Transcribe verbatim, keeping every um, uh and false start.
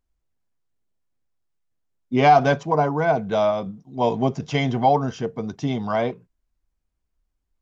Yeah, that's what I read. Uh, well, with the change of ownership in the team, right?